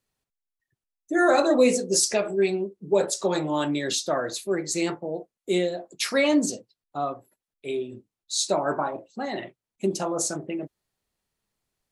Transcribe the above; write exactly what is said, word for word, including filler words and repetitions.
There are other ways of discovering what's going on near stars. For example, a transit of a star by a planet can tell us something about